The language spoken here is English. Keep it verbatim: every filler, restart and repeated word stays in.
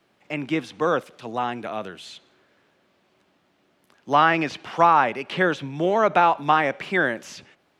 and gives birth to lying to others. Lying is pride. It cares more about my appearance